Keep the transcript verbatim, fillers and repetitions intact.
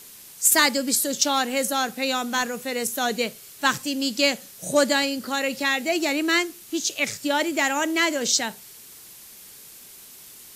صد و بیست و چهار هزار پیامبر رو فرستاده. وقتی میگه خدا این کارو کرده یعنی من هیچ اختیاری در آن نداشتم.